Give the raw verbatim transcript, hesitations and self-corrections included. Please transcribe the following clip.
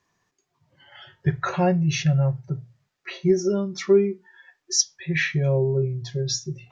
The condition of the peasantry especially interested him.